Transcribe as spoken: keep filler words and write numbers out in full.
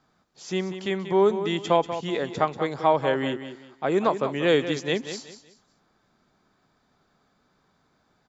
Sim Kim Boon, Lee Chor Pee, and Chan Keng Howe Harry. Are you not familiar with these names?